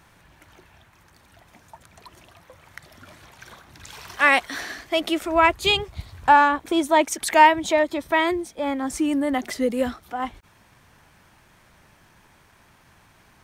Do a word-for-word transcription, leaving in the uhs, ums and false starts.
Alright, thank you for watching. Uh, please like, subscribe, and share with your friends, and I'll see you in the next video. Bye.